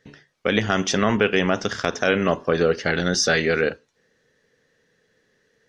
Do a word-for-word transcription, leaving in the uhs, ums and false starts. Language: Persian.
ولی همچنان به قیمت خطر ناپایدار کردن سیاره